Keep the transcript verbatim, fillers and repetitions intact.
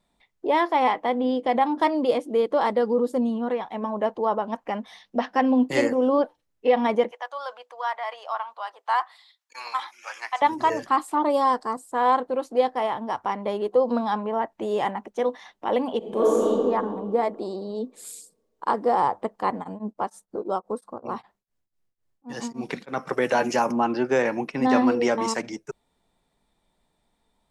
Ya kayak tadi, kadang kan di S D itu ada guru senior yang emang udah tua banget kan. Bahkan mungkin Iya. dulu yang ngajar kita tuh lebih tua dari orang tua kita. Hmm, Ah, banyak sih. kadang kan Iya. kasar ya, kasar. Terus dia kayak nggak pandai gitu mengambil hati anak kecil. Paling itu sih yang jadi agak tekanan pas dulu aku sekolah. Ya sih, Mm-mm. mungkin karena perbedaan zaman juga ya. Mungkin di Nah, zaman dia iya. bisa gitu.